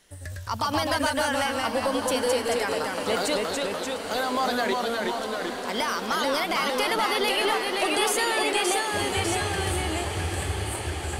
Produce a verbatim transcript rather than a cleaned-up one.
അപ്പൊ അമ്മ എന്താ പറഞ്ഞല്ലേ അപ്പൂപ്പം ചെയ്ത് തെറ്റാണ് അല്ല അമ്മ അങ്ങനെ ഡയറക്റ്റ് ആയിട്ട് പറഞ്ഞില്ലെങ്കിലും